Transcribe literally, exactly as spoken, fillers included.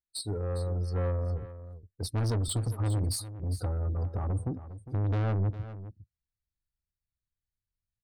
س- آه، ذا اسمها ذا بسوت اوف هابينس، انت لو تعرفه الفيلم ده.